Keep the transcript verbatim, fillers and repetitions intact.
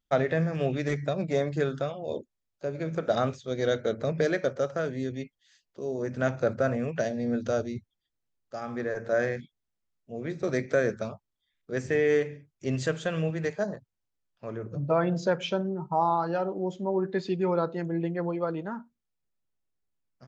खाली टाइम में मूवी देखता हूँ, गेम खेलता हूँ, और कभी कभी तो डांस वगैरह करता हूँ। पहले करता था, अभी अभी तो इतना करता नहीं हूँ, टाइम नहीं मिलता अभी, काम भी रहता है। मूवीज तो देखता रहता हूँ वैसे। इंसेप्शन मूवी देखा है, हॉलीवुड का? द इंसेप्शन, हाँ यार उसमें उल्टे सीधी हो जाती हैं बिल्डिंगें, वही वाली ना।